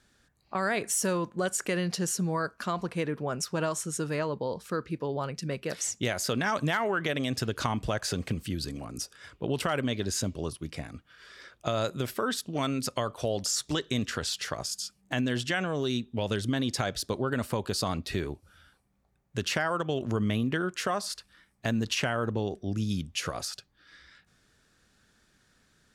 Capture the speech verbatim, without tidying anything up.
All right, so let's get into some more complicated ones. What else is available for people wanting to make GIFs? Yeah, so now now we're getting into the complex and confusing ones, but we'll try to make it as simple as we can. Uh, the first ones are called split interest trusts. And there's generally, well, there's many types, but we're going to focus on two. The charitable remainder trust and the charitable lead trust.